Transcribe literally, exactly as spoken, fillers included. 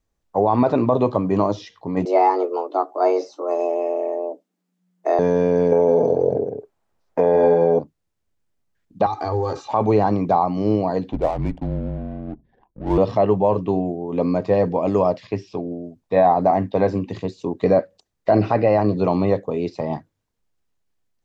هو عامة برضه كان بيناقش كوميديا يعني بموضوع كويس و آه، آه، دع... هو أصحابه يعني دعموه وعيلته دعمته، ودخلوا برضه لما تعب وقال له هتخس وبتاع، لا أنت لازم تخس وكده. كان حاجة يعني درامية كويسة يعني.